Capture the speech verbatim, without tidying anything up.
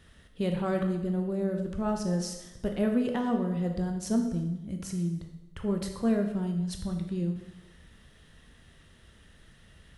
He had hardly been aware of the process, but every hour had done something, it seemed, towards clarifying his point of view.